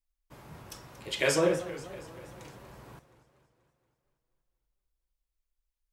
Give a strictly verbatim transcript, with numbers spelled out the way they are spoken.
Catch you guys later.